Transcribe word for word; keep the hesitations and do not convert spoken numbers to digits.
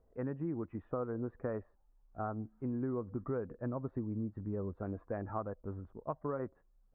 energy, which is solar in this case, um, in lieu of the grid. And obviously we need to be able to understand how that business will operate,